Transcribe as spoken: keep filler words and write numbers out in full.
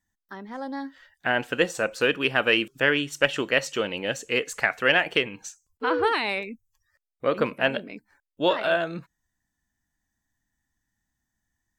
I'm Helena. And for this episode, we have a very special guest joining us. It's Catherine Atkins. Oh, hi. Welcome. And me. what... Hi. um.